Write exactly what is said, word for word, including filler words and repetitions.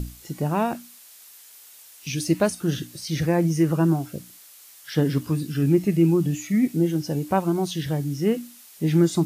et cetera. Je sais pas ce que je, si je réalisais vraiment en fait. Je, je, pose, je mettais des mots dessus, mais je ne savais pas vraiment si je réalisais, et je me sentais